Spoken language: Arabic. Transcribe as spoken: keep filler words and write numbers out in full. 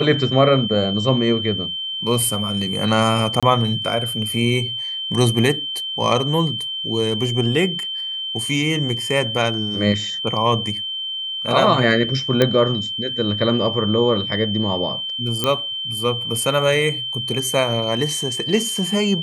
لي بتتمرن بنظام ايه وكده؟ بص يا معلمي، انا طبعا انت عارف ان في بروس بليت وارنولد وبوش بالليج، وفي ايه الميكسات بقى ماشي. الاختراعات دي. انا اه ب... يعني بوش بول ليج ارنولد سبليت الكلام ده ابر لور الحاجات دي مع بعض. بالظبط بالظبط، بس انا بقى ايه، كنت لسه لسه لسه سايب